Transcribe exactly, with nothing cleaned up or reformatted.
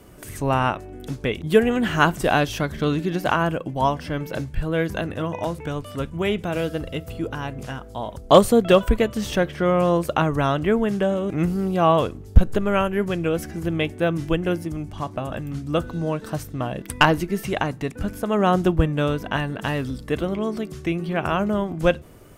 flat base. You don't even have to add structurals, you could just add wall trims and pillars and it'll all build to look way better than if you add at all. Also, don't forget the structurals around your windows. Mm-hmm, y'all, put them around your windows because they make the windows even pop out and look more customized. As you can see, I did put some around the windows and I did a little like thing here. I don't know what